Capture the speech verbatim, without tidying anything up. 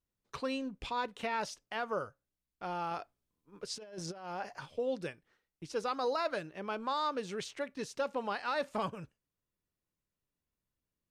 clean podcast ever, uh, says uh, Holden. He says, I'm eleven and my mom has restricted stuff on my iPhone.